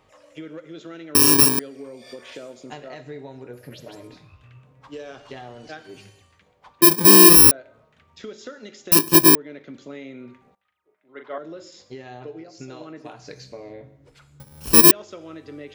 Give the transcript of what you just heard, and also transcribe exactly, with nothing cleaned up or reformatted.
He would. He was running around real world bookshelves and, and stuff. And everyone would have complained. Yeah. Guaranteed. Uh, to a certain extent, people were going to complain regardless. Yeah. But we also it's not wanted classic Spyro. We also wanted to make